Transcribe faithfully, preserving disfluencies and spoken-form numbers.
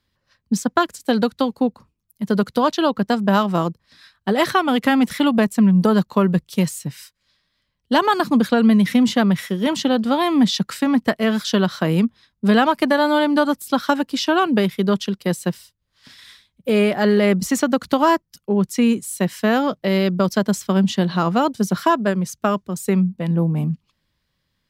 נספר קצת על דוקטור קוק. את הדוקטורט שלו הוא כתב בהרווארד, על איך האמריקאים התחילו בעצם למדוד הכל בכסף. למה אנחנו בכלל מניחים שהמחירים של הדברים משקפים את הערך של החיים, ולמה כדאי לנו למדוד הצלחה וכישלון ביחידות של כסף? על בסיס הדוקטורט הוא הוציא ספר בהוצאת הספרים של הרווארד, וזכה במספר פרסים בינלאומיים.